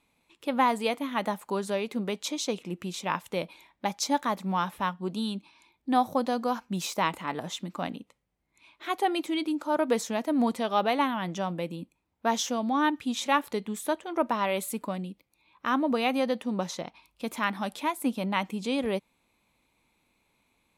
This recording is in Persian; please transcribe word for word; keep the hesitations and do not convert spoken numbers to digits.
که وضعیت هدف گذاریتون به چه شکلی پیش رفته و چقدر موفق بودین، ناخودآگاه بیشتر تلاش میکنید. حتی میتونید این کار رو به صورت متقابل هم انجام بدین و شما هم پیشرفت دوستاتون رو بررسی کنید. اما باید یادتون باشه که تنها کسی که نتیجه ر...